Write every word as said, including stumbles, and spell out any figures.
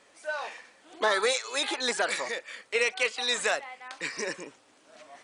So, mate, we we can lizard for. In a catch lizard.